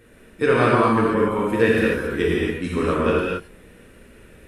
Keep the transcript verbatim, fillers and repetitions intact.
Eravamo anche un po' in confidenza perché, dico la